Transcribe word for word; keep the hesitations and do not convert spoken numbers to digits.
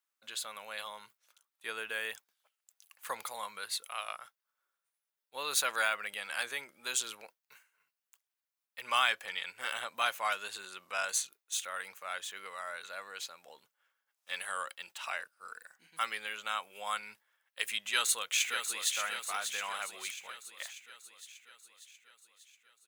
just on the way home the other day from Columbus. Uh, will this ever happen again? I think this is, in my opinion, by far this is the best starting five Sugawara has ever assembled in her entire career. Mm-hmm. I mean, there's not one, if you just look strictly just look starting strictly, five, they don't have a weak point. Yeah.